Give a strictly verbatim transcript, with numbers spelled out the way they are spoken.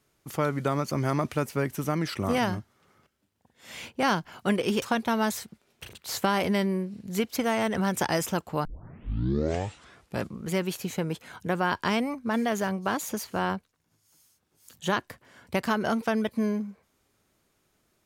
Fall wie damals am Hermannplatz wäre ich zusammengeschlagen. Ja. Ne? Ja, und ich konnte damals zwar in den siebziger Jahren im Hanns-Eisler-Chor. War sehr wichtig für mich. Und da war ein Mann, der sang Bass, das war Jacques. Der kam irgendwann mit einem